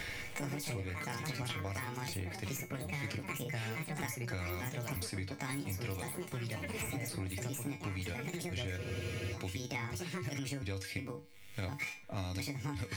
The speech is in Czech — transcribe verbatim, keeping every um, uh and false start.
Člověk tváří, který se bojí musí být introvert. Jsou lidi, kteří povídají, že povídá, může udělat chybu. Jo. A